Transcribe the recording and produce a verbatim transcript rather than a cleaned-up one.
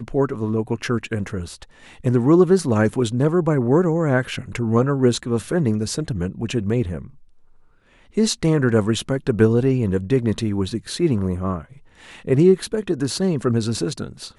support of the local church interest, and the rule of his life was never by word or action to run a risk of offending the sentiment which had made him. His standard of respectability and of dignity was exceedingly high, and he expected the same from his assistants.